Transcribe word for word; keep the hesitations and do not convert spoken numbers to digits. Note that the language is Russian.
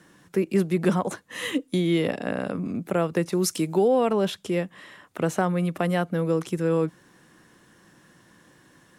ты избегал. И э, про вот эти узкие горлышки, про самые непонятные уголки твоего